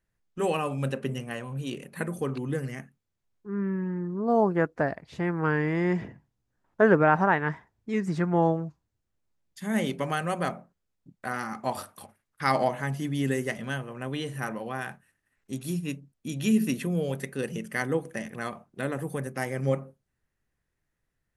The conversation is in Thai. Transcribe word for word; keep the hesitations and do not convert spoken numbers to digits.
โลกเรามันจะเป็นยังไงบ้างพี่ถ้าทุกคนรู้เรื่องเนี้ยอืมโลกจะแตกใช่ไหมแล้วเหลือเวลาเท่าไหร่นะยี่สิบสี่ชั่วโมงใช่ประมาณว่าแบบอ่าออกข่าวออกทางทีวีเลยใหญ่มากแบบนักวิทยาศาสตร์บอกว่าอีกยี่สิบอีกยี่สิบสี่ชั่วโมงจะเกิดเหตุการณ์โลกแตกแล้วแล้วเราทุกคนจะตายกันหมด